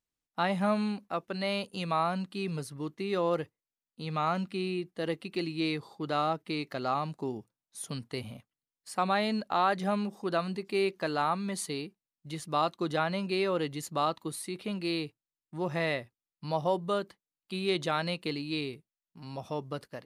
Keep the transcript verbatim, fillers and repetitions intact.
آئے ہم اپنے ایمان کی مضبوطی اور ایمان کی ترقی کے لیے خدا کے کلام کو سنتے ہیں۔ سامعین، آج ہم خداوند کے کلام میں سے جس بات کو جانیں گے اور جس بات کو سیکھیں گے وہ ہے محبت کیے جانے کے لیے محبت کریں۔